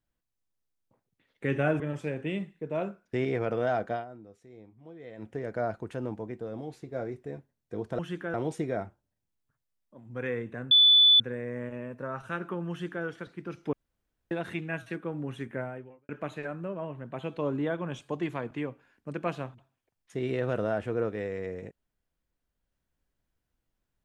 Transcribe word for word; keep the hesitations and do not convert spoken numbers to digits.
¿Qué tal? Que no sé de ti. ¿Qué tal? Sí, es verdad, acá ando, sí. Muy bien, estoy acá escuchando un poquito de música, ¿viste? ¿Te gusta la, la Música. música? Hombre, y tanto. Entre trabajar con música de los casquitos, pues ir al gimnasio con música y volver paseando, vamos, me paso todo el día con Spotify, tío. ¿No te pasa? Sí, es verdad, yo creo que